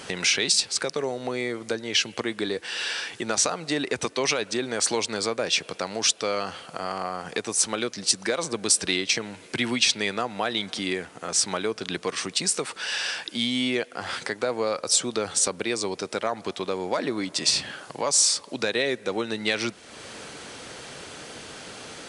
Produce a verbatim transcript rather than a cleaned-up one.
эм шесть, с которого мы в дальнейшем прыгали. И на самом деле это тоже отдельная сложная задача, потому что э, этот самолет летит гораздо быстрее, чем привычные нам маленькие э, самолеты для парашютистов. И э, когда вы отсюда с обреза вот этой рампы туда вываливаетесь, вас ударяет довольно неожиданно.